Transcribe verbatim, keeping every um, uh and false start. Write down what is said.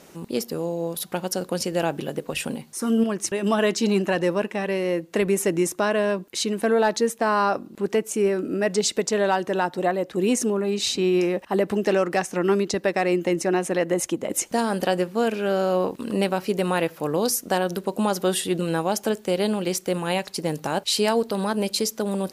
Este o suprafață considerabilă de pășune. Sunt mulți mărăcini, într-adevăr, care trebuie să dispară și în felul acesta puteți merge și pe celelalte laturi ale turismului și ale punctelor gastronomice pe care intenționați să le deschideți. Da, într-adevăr, ne va fi de mare folos, dar după cum ați văzut și dumneavoastră, terenul este mai accidentat și automat necesită un